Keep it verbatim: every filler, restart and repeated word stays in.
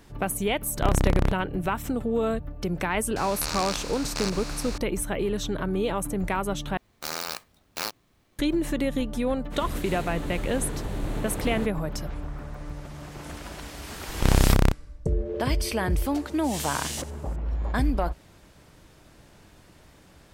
Was jetzt aus der geplanten Waffenruhe, dem Geiselaustausch und dem Rückzug der israelischen Armee aus dem Gazastreifen Frieden für die Region doch wieder weit weg ist, das klären wir heute. Deutschlandfunk Nova. Unboxing.